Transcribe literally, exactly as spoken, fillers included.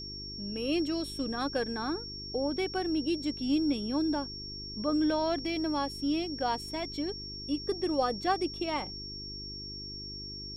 में जो सुना करनां ओह्दे पर मिगी जकीन नेईं होंदा! बंगलौर दे नवासियें गासै च इक दरोआजा दिक्खेआ ऐ!